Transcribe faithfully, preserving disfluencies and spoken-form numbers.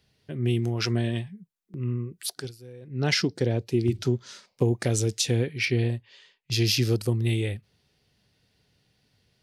my môžeme skrze našu kreativitu poukázať, že, že život vo mne je.